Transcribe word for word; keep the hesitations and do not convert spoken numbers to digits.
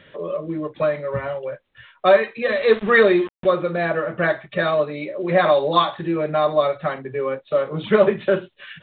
uh, we were playing around with. Uh, yeah, it really was a matter of practicality. We had a lot to do and not a lot of time to do it, so it was really just